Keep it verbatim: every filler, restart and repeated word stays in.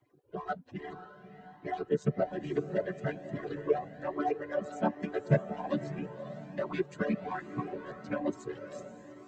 Now this ability to penetrate really well, knowing that something a technology that we've trademarked called IntelliSense.